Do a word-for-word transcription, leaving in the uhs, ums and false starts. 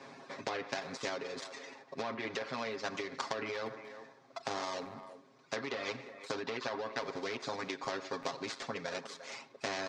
body fat and see how it is. What I'm doing differently is I'm doing cardio um, every day. So the days I work out with weights, I only do cardio for about at least twenty minutes. And